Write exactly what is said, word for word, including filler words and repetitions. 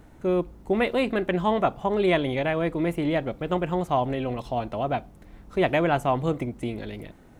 คือกูไม่เอ้ยมันเป็นห้องแบบห้องเรียนอะไรอย่างเงี้ยก็ได้เว้ยกูไม่ซีเรียสแบบไม่ต้องเป็นห้องซ้อมในโรงละครแต่ว่าแบบคืออยากได้เวลาซ้อมเพิ่มจริงๆอะไรเงี้ย